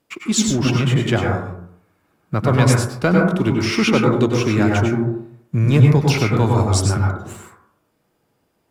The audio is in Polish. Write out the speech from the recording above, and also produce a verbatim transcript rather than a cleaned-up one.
I słusznie się działo. Natomiast ten, który przyszedł do przyjaciół, nie potrzebował znaków.